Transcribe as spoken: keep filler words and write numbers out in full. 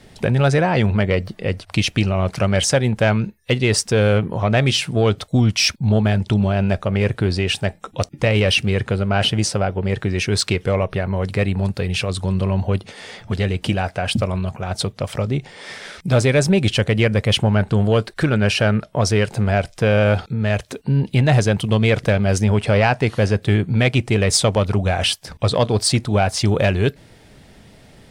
De ennél azért álljunk meg egy, egy kis pillanatra, mert szerintem egyrészt, ha nem is volt kulcs momentuma ennek a mérkőzésnek, a teljes mérkőzés, a másik visszavágó mérkőzés összképe alapján, mert ahogy Geri mondta, én is azt gondolom, hogy, hogy elég kilátástalannak látszott a Fradi. De azért ez mégiscsak egy érdekes momentum volt, különösen azért, mert, mert én nehezen tudom értelmezni, hogyha a játékvezető megítél egy szabad rugást az adott szituáció előtt,